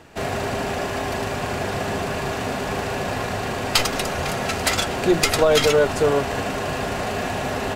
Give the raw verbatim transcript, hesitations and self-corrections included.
Keep the flight director